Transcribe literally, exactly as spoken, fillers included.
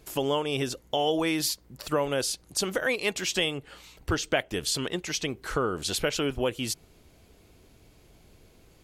Filoni has always thrown us some very interesting perspectives, some interesting curves, especially with what he's